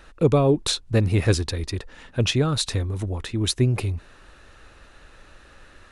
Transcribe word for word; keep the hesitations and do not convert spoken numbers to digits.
"About—" Then he hesitated, and she asked him of what he was thinking.